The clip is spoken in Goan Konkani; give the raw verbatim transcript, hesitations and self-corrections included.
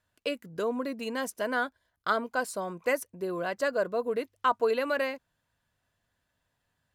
एक दमडी दिनासतना आमकां सोमतेच देवळाच्या गर्भकुडींत आपयले मरे.